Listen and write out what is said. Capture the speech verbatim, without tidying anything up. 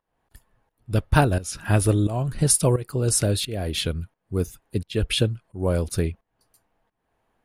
The palace has a long historical association with Egyptian royalty.